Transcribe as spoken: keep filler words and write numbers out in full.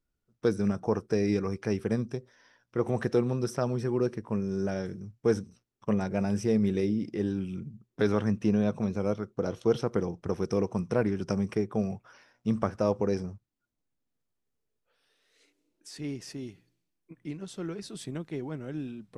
pues de una corte ideológica diferente, pero como que todo el mundo estaba muy seguro de que con la, pues, con la ganancia de Milei el peso argentino iba a comenzar a recuperar fuerza, pero, pero fue todo lo contrario. Yo también quedé como impactado por eso. Sí, sí. Y no solo eso, sino que, bueno, él